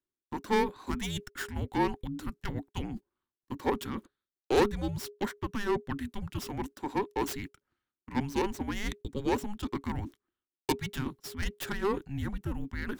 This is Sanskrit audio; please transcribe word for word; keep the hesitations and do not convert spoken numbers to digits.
तथा हदीत् श्लोकान् उद्धृत्य वक्तुं तथा च आदिमं स्पष्टतया पठितुं च समर्थः आसीत्। रमजान् समये उपवासं च अकरोत्, अपि च स्वेच्छया नियमितरूपेण